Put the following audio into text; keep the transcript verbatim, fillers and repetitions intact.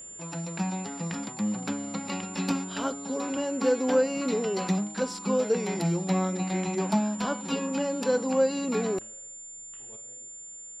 hakul men dadweynu kaskooda iyo maankiyo hakul men dadweynu